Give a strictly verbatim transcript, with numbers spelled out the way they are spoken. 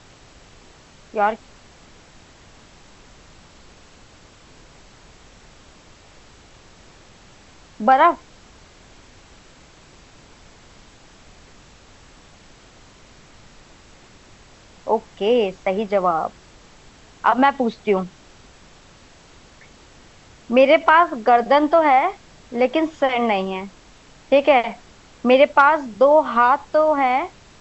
यार बर्फ। ओके, सही जवाब। अब मैं पूछती हूँ। मेरे पास गर्दन तो है लेकिन सर नहीं है, ठीक है। मेरे पास दो हाथ तो है